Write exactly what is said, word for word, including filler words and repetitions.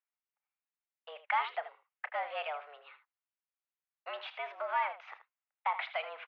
И каждому, кто верил в меня. Мечты сбываются, так что ни в